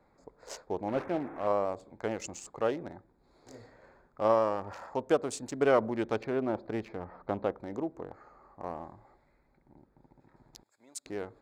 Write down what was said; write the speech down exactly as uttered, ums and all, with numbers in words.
Вот, но начнем, конечно, с Украины. Вот пятого сентября будет очередная встреча контактной группы в Минске.